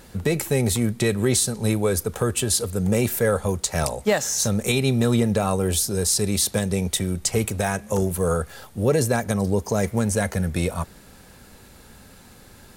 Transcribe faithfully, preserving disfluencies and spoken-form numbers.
Big things you did recently was the purchase of the Mayfair Hotel. Yes. Some eighty million dollars the city's spending to take that over. What is that going to look like? When's that going to be up?